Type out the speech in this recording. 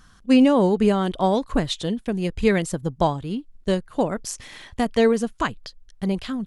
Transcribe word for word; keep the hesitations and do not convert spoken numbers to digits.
We know beyond all question from the appearance of the body, the corpse, that there was a fight, an encounter.